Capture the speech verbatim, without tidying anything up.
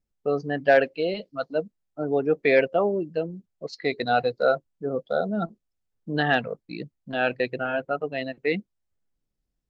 तो उसने डर के मतलब वो जो पेड़ था वो एकदम उसके किनारे था, जो होता है ना, नहर होती है, नहर के किनारे था, तो कहीं ना कहीं